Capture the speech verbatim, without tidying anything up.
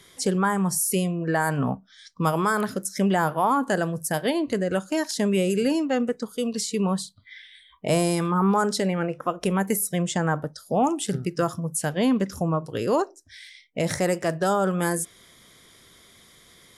של מה הם עושים לנו, כלומר מה אנחנו צריכים להראות על המוצרים כדי להוכיח שהם יעילים והם בטוחים לשימוש. המון שנים, אני כבר כמעט עשרים שנה בתחום של פיתוח מוצרים בתחום הבריאות, חלק גדול מאז